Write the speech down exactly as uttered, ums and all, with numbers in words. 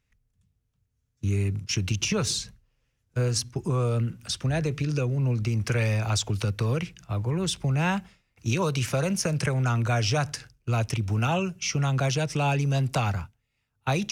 E judicios. Spunea de pildă unul dintre ascultători, acolo spunea, e o diferență între un angajat la tribunal și un angajat la alimentara. Aici